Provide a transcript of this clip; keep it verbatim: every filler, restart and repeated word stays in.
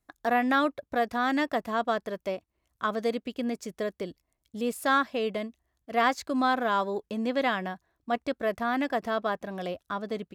റണൗട്ട് പ്രധാന കഥാപാത്രത്തെ അവതരിപ്പിക്കുന്ന ചിത്രത്തിൽ ലിസ ഹെയ്ഡൻ, രാജ്കുമാർ റാവു എന്നിവരാണ് മറ്റ് പ്രധാന കഥാപാത്രങ്ങളെ അവതരിപ്പിക്കുന്നത്.